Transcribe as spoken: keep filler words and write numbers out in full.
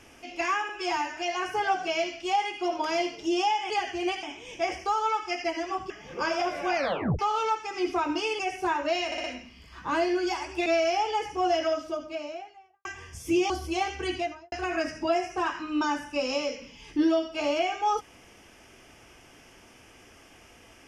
Cambia, que Él hace lo que Él quiere y como Él quiere. Tiene, es todo lo que tenemos allá afuera. Todo lo que mi familia es saber. Aleluya, que Él es poderoso, que Él es siempre, siempre y que no hay otra respuesta más que Él. Lo que hemos